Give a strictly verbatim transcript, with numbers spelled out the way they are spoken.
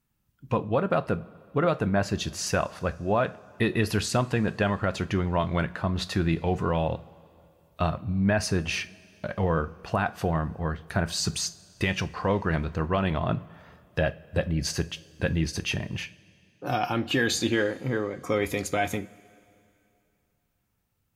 But what about the what about the message itself? Like, what is there something that Democrats are doing wrong when it comes to the overall uh, message or platform or kind of substantial program that they're running on that that needs to that needs to change? Uh, I'm curious to hear hear what Chloe thinks, but I think